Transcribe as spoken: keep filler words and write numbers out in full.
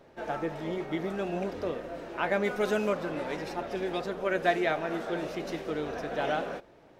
তাদের বিভিন্ন মুহূর্ত আগামী প্রজন্মের জন্য এই যে সাতচল্লিশ বছর পরে দাঁড়িয়ে আমাদের শরীর শিরশির করে উঠছে, যারা